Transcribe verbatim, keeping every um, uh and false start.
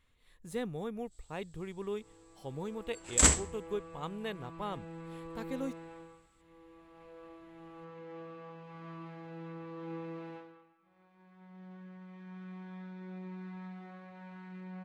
যে মই মোৰ ফ্লাইট ধৰিবলৈ সময়মতে এয়াৰপৰ্টত গৈ পাম নে নাপাম তাকে লৈ